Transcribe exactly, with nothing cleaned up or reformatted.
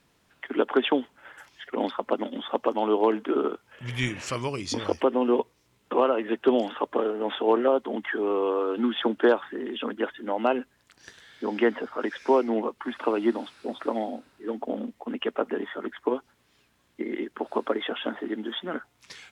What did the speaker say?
que de la pression. Parce que là, on sera pas dans, on sera pas dans le rôle de... Du favori, c'est on vrai. Sera pas dans le... Voilà, exactement. On sera pas dans ce rôle-là. Donc, euh, nous, si on perd, c'est, j'ai envie de dire, c'est normal. Si on gagne, ça sera l'exploit. Nous, on va plus travailler dans ce sens-là, en disant qu'on, qu'on est capable d'aller faire l'exploit. Et pourquoi pas aller chercher un seizième de finale.